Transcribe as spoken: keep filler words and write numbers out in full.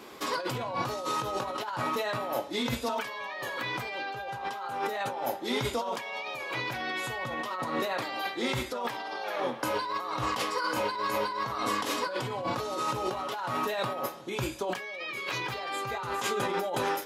よもっと笑ってもいいと思う、もっとハマってもいいと思う、そのままでもいいと思う、よもっと笑ってもいいと思う、日月火水も